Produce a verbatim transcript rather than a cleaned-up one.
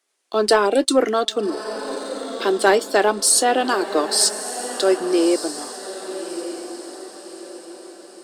Ond ar y diwrnod hwnnw, pan ddaeth yr amser yn agos, doedd neb yno.